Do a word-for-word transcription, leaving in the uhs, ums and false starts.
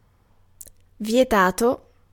Vietato